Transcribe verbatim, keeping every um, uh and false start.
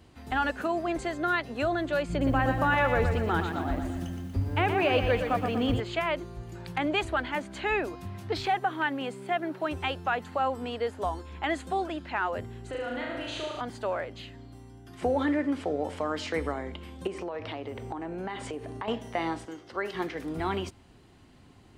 And on a cool winter's night, you'll enjoy sitting by the fire roasting marshmallows. Every acreage property needs a shed, and this one has two. The shed behind me is seven point eight by twelve metres long and is fully powered, so you'll never be short on storage. four hundred and four Forestry Road is located on a massive eight thousand three hundred ninety